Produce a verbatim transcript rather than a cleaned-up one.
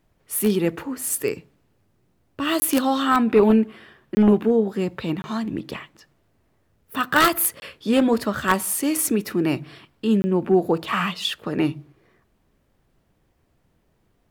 زیر پوسته. بعضی ها هم به اون نبوغ پنهان میگن. فقط یه متخصص میتونه این نبوغ رو کشف کنه.